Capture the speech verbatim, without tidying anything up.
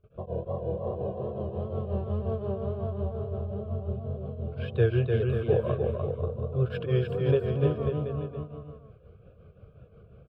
Stell dir vor, du stehst mitten